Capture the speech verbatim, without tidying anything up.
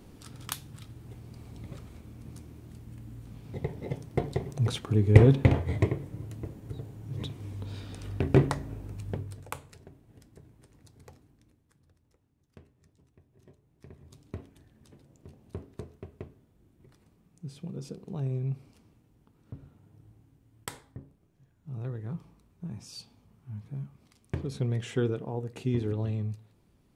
Looks pretty good. This one isn't laying. Oh, there we go. Nice. Okay. So just going to make sure that all the keys are laying